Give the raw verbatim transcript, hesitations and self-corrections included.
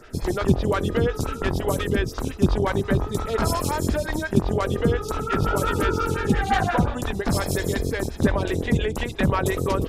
Me not get you are the best, get you are the best, get you are the best in any. I'm telling you, get you are the best, get you are the best. If you bad with the make man they get set. Them a lick it, lick it, them a lick gun.